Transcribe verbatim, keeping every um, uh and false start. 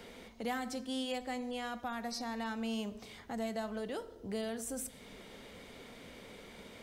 രാജകീയ കന്യാ പാഠശാല മേ, അതായത് അവളൊരു ഗേൾസ്